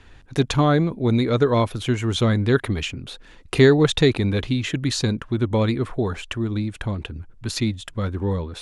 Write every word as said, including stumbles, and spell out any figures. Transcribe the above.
At the time when the other officers resigned their commissions, care was taken that he should be sent with a body of horse to relieve Taunton, besieged by the Royalists.